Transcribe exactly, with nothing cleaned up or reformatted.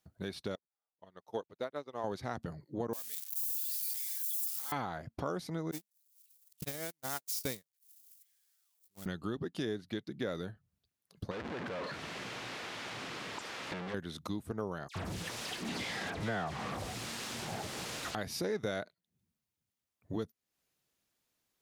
they step on the court, but that doesn't always happen. What do I mean? I personally cannot stand when a group of kids get together, play pickup, and they're just goofing around. Now, I say that with